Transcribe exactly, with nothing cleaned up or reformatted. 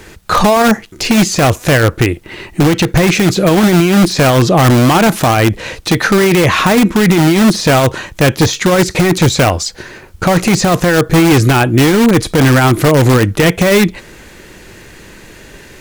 C A R T-cell therapy, in which a patient's own immune cells are modified to create a hybrid immune cell that destroys cancer cells. C A R T-cell therapy is not new. It's been around for over a decade.